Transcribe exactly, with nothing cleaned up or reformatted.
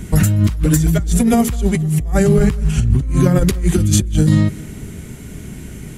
But is it fast enough so we can fly away? We gotta make a decision.